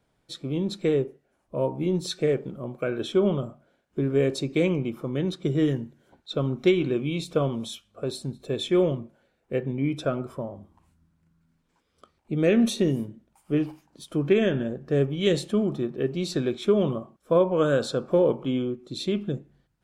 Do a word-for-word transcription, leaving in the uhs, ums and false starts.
videnskab og videnskaben om relationer vil være tilgængelig for menneskeheden som en del af visdommens præsentation af den nye tankeform. I mellemtiden vil studerende, der via studiet af disse lektioner forbereder sig på at blive disciple,